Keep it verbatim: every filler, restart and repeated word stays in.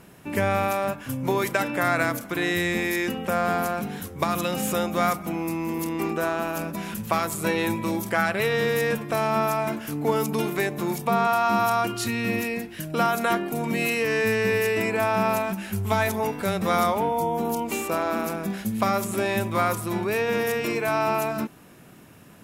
Boi da cara preta, balançando a bunda, fazendo careta, quando o vento bate lá na cumieira, vai roncando a onça, fazendo a zoeira.